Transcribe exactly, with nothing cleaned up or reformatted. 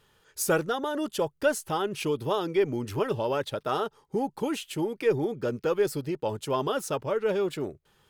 સરનામાનું ચોક્કસ સ્થાન શોધવા અંગે મૂંઝવણ હોવા છતાં, હું ખુશ છું કે હું ગંતવ્ય સુધી પહોંચવામાં સફળ રહ્યો છું.